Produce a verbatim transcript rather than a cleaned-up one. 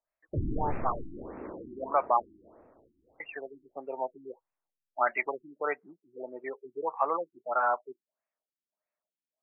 আমরা বাদ সেটা কিন্তু সুন্দর মতো ডেকোরেশন করে দিই, তাহলে মেবি ওদেরও ভালো লাগবে, তারা